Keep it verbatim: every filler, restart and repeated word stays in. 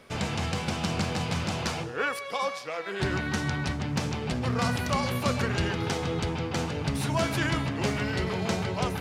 И в тот же миг раздался крик, схватив